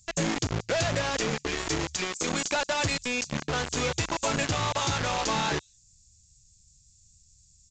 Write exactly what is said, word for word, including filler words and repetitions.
We got all the things, and to people on the normal, normal.